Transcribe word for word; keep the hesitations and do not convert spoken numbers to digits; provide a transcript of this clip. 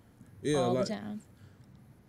Yeah, all like, the time.